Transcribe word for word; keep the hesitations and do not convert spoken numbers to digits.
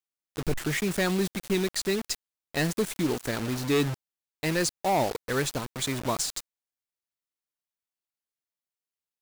The patrician families became extinct, as the feudal families did, and as all aristocracies must.